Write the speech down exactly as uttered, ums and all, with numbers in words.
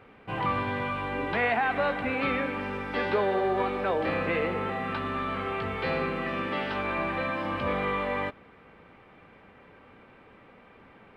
may have appeared to go unnoticed.